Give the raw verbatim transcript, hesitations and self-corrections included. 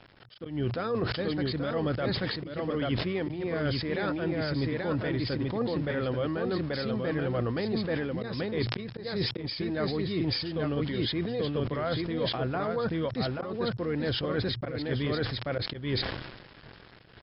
Στο Νιουτάουν χθες τα ξημερώματα έχει προηγηθεί μια σειρά αντισημιτικών περιστατικών συμπεριλαμβανομένης επίθεσης στην συναγωγή στο Νότιο Σίδνεϊ, στο προάστιο Αλάουα, τις πρώτες πρωινές ώρες της Παρασκευής.